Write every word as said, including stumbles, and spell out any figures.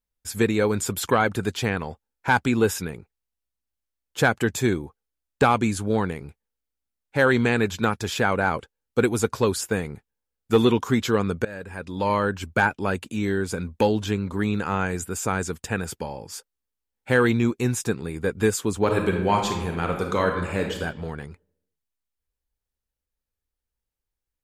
this video and subscribe to the channel. Happy listening. Chapter two. Dobby's Warning. Harry managed not to shout out, but it was a close thing. The little creature on the bed had large, bat-like ears and bulging green eyes the size of tennis balls. Harry knew instantly that this was what had been watching him out of the garden hedge that morning.